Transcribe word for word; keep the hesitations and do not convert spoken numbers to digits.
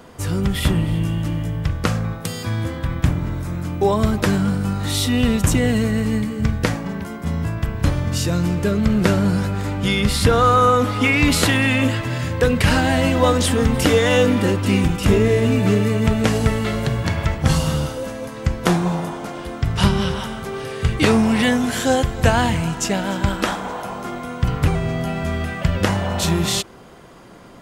曾是我的世界，像等了一生一世，等开往春天的地铁。我不怕用任何代价，只是